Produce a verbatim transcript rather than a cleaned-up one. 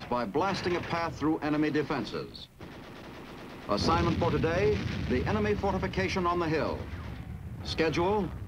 by blasting a path through enemy defenses. Assignment for today, the enemy fortification on the hill. Schedule,